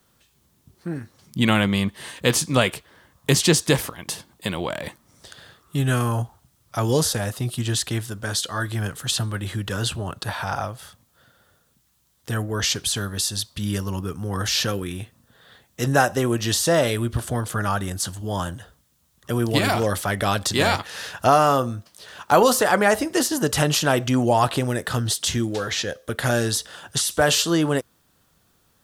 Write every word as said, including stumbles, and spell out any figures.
Hmm. You know what I mean? It's like, it's just different in a way. You know, I will say, I think you just gave the best argument for somebody who does want to have their worship services be a little bit more showy, in that they would just say, we perform for an audience of one and we want yeah. to glorify God today. Yeah. Um, I will say, I mean, I think this is the tension I do walk in when it comes to worship, because especially when it